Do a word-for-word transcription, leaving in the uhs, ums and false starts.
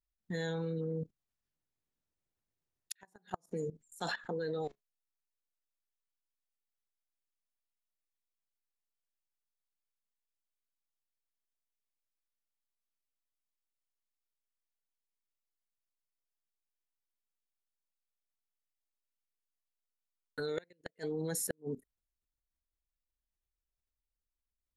أم، حسن حسني، صح، الله ينور. الراجل ده كان ممثل ممتاز.